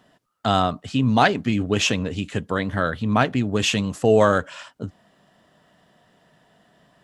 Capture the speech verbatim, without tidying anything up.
um, he might be wishing that he could bring her. He might be wishing for